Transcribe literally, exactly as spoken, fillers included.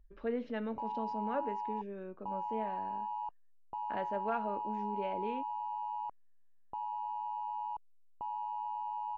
Je prenais finalement confiance en moi parce que je commençais à à savoir, heu, où je voulais aller.